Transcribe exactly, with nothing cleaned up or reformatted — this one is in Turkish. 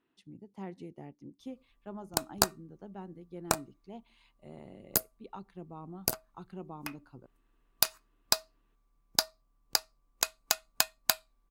açmayı da tercih ederdim ki Ramazan ayında da ben de genellikle e, bir akrabama, akrabamda kalırım.